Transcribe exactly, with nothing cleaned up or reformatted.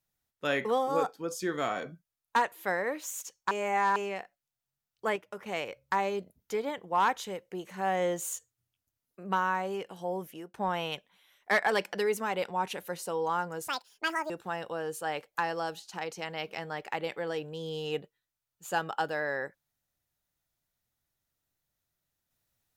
Like, well, what, what's your vibe? At first, I, like, okay, I didn't watch it because my whole viewpoint, or, or like, the reason why I didn't watch it for so long was, like, my whole viewpoint was, like, I loved Titanic, and, like, I didn't really need some other